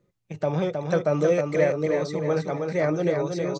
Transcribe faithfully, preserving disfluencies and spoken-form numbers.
Estamos, estamos tratando de crear negocios, bueno, estamos creando negocios